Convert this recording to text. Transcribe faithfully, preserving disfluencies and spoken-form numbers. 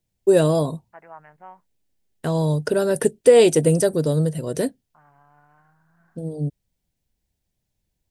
뭐야. 발효하면서? 어, 그러면 그때 이제 냉장고에 넣어놓으면 되거든? 아, 음.